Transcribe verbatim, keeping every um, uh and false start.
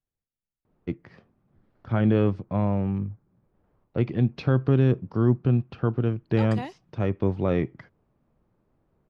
like kind of um like interpretive group interpretive Okay. dance type of like